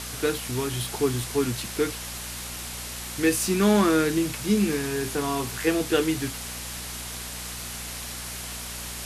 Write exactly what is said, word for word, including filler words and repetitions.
place, tu vois, je scroll, je scroll le TikTok. Mais sinon, euh, LinkedIn, euh, ça m'a vraiment permis de